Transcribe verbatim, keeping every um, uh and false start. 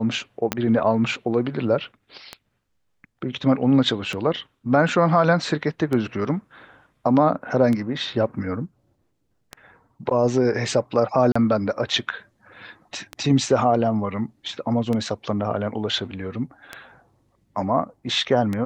almış, o birini almış olabilirler. Büyük ihtimal onunla çalışıyorlar. Ben şu an halen şirkette gözüküyorum ama herhangi bir iş yapmıyorum. Bazı hesaplar halen bende açık. T- Teams'te halen varım. İşte Amazon hesaplarına halen ulaşabiliyorum. Ama iş gelmiyor.